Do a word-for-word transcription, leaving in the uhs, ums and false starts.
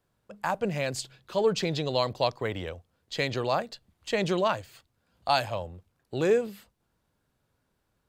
App-enhanced, color-changing alarm clock radio. Change your light, change your life. iHome. Live